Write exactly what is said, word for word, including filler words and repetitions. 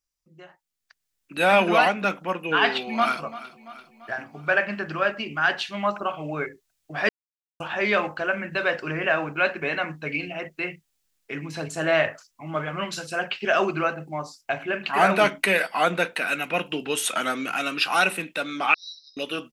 ده ده لكن دلوقتي وعندك برضو. ما عادش في مسرح. يعني خد بالك انت دلوقتي ما عادش في مسرح و... وحته مسرحيه والكلام من ده بقت قليله قوي. دلوقتي بقينا متجهين لحته ايه؟ المسلسلات. هم بيعملوا مسلسلات كتير قوي دلوقتي في مصر، افلام كتير قوي. عندك عندك انا برضو، بص، انا انا مش عارف انت مع ولا ضد.